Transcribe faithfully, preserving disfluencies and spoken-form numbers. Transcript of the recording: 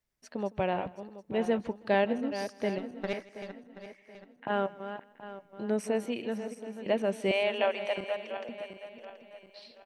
Es como para desenfocarnos del estrés. Ah, no sé si, no sé si quisieras hacerlo ahorita en un rato.